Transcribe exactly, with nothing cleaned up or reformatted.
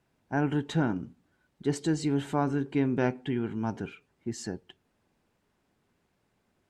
"I'll return, just as your father came back to your mother," he said.